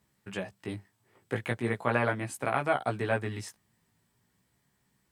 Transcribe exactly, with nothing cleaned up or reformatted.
progetti per capire qual è la mia strada al di là degli